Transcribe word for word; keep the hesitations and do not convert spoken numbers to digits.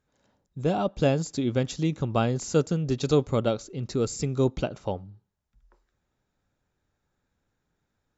there are plans to eventually combine certain digital products into a single platform